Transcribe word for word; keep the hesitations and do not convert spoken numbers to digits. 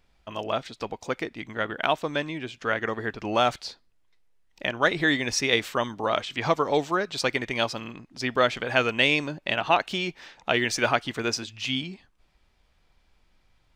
on the left, just double click it. You can grab your alpha menu, just drag it over here to the left. And right here, you're going to see a from brush. If you hover over it, just like anything else on ZBrush, if it has a name and a hotkey, uh, you're going to see the hotkey for this is G.